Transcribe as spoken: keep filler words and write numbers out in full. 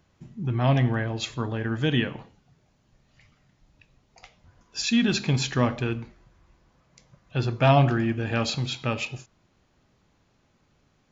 the mounting rails for later video. The seat is constructed as a boundary that has some special